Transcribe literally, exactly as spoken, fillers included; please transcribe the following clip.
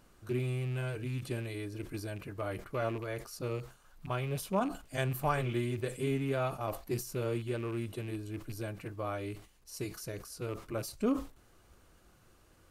green region is represented by twelve x uh, minus one, and finally the area of this uh, yellow region is represented by six x uh, plus two.